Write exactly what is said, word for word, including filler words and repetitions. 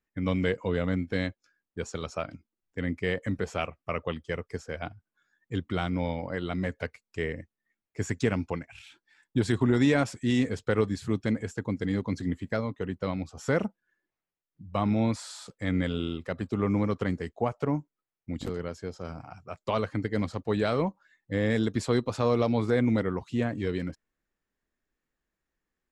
en donde obviamente ya se la saben. Tienen que empezar para cualquier que sea el plan o la meta que, que se quieran poner. Yo soy Julio Díaz y espero disfruten este contenido con significado que ahorita vamos a hacer. Vamos en el capítulo número treinta y cuatro. Muchas gracias a, a toda la gente que nos ha apoyado. El episodio pasado hablamos de numerología y de bienestar.